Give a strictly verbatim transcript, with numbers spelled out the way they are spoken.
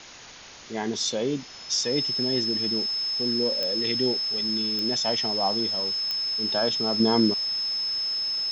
يعني الصعيد الصعيد تتميز بالهدوء، كله الهدوء، وإن الناس عايشة مع بعضيها، و- وأنت عايش مع ابن عمك.